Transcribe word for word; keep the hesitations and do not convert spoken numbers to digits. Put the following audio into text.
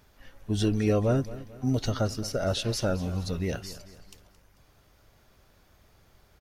حضور می یابد، او متخصص ارشد سرمایه‌گذاری است.